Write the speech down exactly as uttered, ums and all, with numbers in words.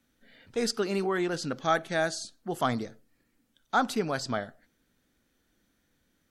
Basically, anywhere you listen to podcasts, we'll find you. I'm Tim Westmeyer.